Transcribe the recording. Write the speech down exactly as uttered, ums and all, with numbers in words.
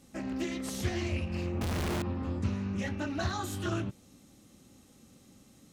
Did shake, yet the mouse stood